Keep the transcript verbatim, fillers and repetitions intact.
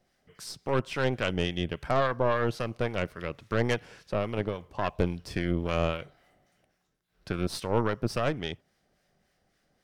sports drink. I may need a power bar or something. I forgot to bring it. So I'm going to go pop into uh, to the store right beside me.